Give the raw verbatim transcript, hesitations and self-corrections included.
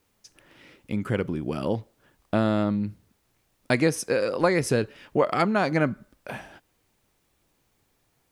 incredibly well. Um, I guess, uh, like I said, well, I'm not gonna.